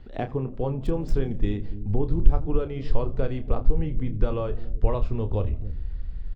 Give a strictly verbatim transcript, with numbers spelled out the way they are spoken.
এখন পঞ্চম শ্রেণীতে বধূ ঠাকুরানী সরকারি প্রাথমিক বিদ্যালয় পড়াশুনো করে।